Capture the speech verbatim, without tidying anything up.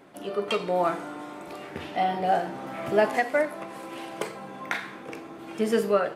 You could put more. And uh, black pepper. This is what